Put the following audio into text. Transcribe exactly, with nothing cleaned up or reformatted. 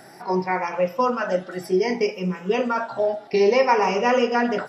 contra la reforma del presidente Emmanuel Macron que eleva la edad legal de